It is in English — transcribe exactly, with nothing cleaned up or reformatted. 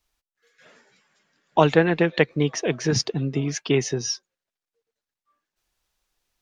Alternative techniques exist in these cases.